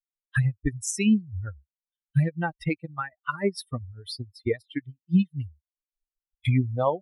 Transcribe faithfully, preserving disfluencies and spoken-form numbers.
I have been seeing her. I have not taken my eyes from her since yesterday evening. Do you know,